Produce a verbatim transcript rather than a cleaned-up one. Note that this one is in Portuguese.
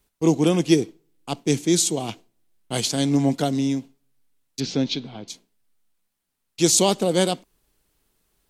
procurando o quê? Aperfeiçoar, para estar indo num caminho de santidade. Que só através da